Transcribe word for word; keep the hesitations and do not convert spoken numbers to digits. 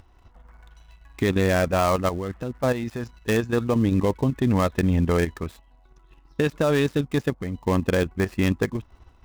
que le ha dado la vuelta al país desde el domingo, continúa teniendo ecos. Esta vez el que se fue en contra del presidente